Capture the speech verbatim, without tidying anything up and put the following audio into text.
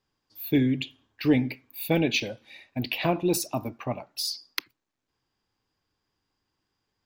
food, drink, furniture, and countless other products.